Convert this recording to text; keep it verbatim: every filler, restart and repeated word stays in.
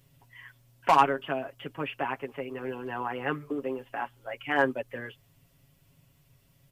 fodder to, to push back and say, no, no, no, I am moving as fast as I can, but there's